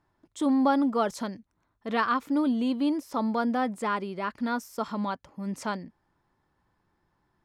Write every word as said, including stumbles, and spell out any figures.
चुम्बन गर्छन् र आफ्नो लिभ इन सम्बन्ध जारी राख्न सहमत हुन्छन्।